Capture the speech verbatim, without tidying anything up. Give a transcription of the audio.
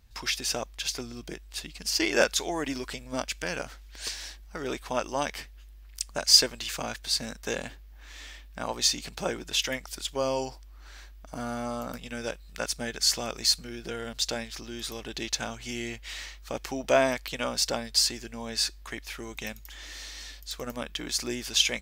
push this up just a little bit so you can see that's already looking much better. I really quite like that seventy-five percent there. Now obviously you can play with the strength as well. Uh, you know, that that's made it slightly smoother. I'm starting to lose a lot of detail here. If I pull back, you know, I'm starting to see the noise creep through again. So what I might do is leave the strength